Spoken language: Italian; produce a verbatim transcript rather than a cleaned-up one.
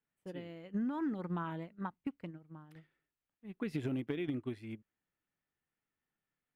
Sì. Essere non normale, ma più che normale. E questi sono i periodi in cui si